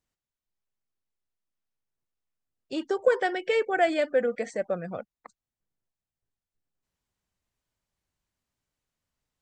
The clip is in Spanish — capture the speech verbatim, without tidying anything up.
Y tú cuéntame qué hay por allá en Perú que sepa mejor.